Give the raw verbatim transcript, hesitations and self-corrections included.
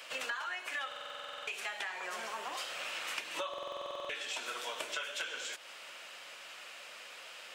I małe kropki gadają. No, jedzie się do roboty. Cześć, cześć.